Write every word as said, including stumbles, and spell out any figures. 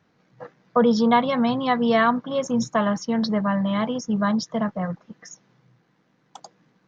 Originàriament hi havia àmplies instal·lacions de balnearis i banys terapèutics.